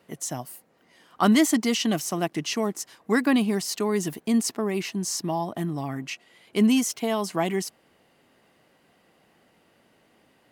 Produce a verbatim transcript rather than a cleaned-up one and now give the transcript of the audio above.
itself. On this edition of Selected Shorts, we're going to hear stories of inspiration, small and large. In these tales, writers